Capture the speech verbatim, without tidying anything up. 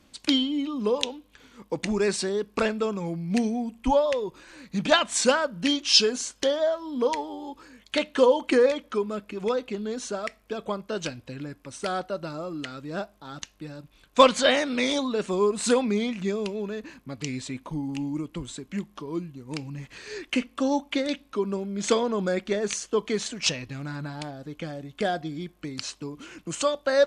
spillo, oppure se prendono un mutuo in piazza di Cestello. Checco, checco, ma che vuoi che ne sappia quanta gente l'è passata dalla via Appia? Forse mille, forse un milione, ma di sicuro tu sei più coglione. Checco, checco, non mi sono mai chiesto che succede a una nave carica di pesto. Non so per